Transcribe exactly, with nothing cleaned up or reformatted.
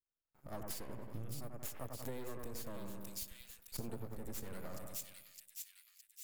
Alltså, att, att det är någonting som, som du praktiserar ganska.